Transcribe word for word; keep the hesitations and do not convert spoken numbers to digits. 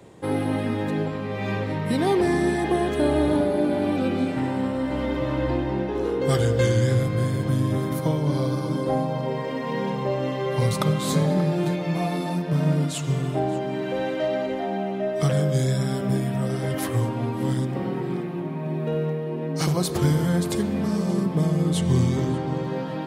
Il n'en est pas d'ennemi. But in the end, maybe for a while, was concealed in my mother's roots. But in the end, me right from when I was placed in my mother's womb.